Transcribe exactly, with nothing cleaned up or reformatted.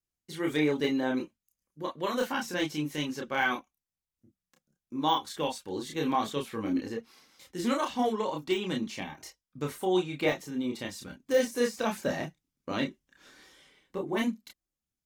is revealed in um, one of the fascinating things about Mark's Gospel. Let's just go to Mark's Gospel for a moment. Is it? There's not a whole lot of demon chat before you get to the New Testament. There's there's stuff there, right? But when